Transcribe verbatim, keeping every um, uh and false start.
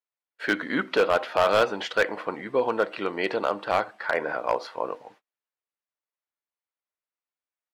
Für geübte Radfahrer sind Strecken von über hundert Kilometern am Tag keine Herausforderung.